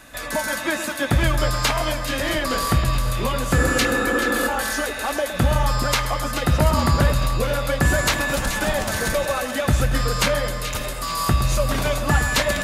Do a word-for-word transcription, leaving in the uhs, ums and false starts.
Pumping fists if you feel me, I'm if you hear me. Learn to say, I make wrong pay, others make crime pay. Whatever it takes to understand, there's nobody else to give a damn. So we live like